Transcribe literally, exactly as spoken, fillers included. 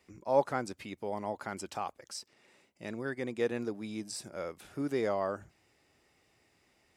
all kinds of people on all kinds of topics. And we're going to get into the weeds of who they are,